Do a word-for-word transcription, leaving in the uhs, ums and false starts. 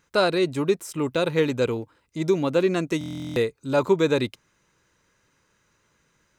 ವಕ್ತಾರೆ Judith Sluiter ಹೇಳಿದರು, ಇದು ಮೊದಲಿನಂತೆಯೇ ಇದೆ, ಲಘು ಬೆದರಿಕೆ.